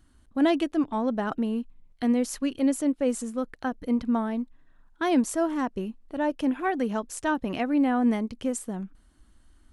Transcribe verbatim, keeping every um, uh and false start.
When I get them all about me, and their sweet innocent faces look up into mine, I am so happy that I can hardly help stopping every now and then to kiss them.